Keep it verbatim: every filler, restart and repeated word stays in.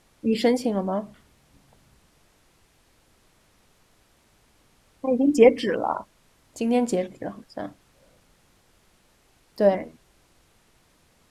你申请了吗？它已经截止了，今天截止好像。对，